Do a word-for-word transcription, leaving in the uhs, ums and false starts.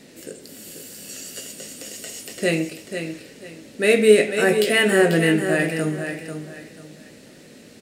Think, think, think. Maybe, Maybe I can have an impact on that.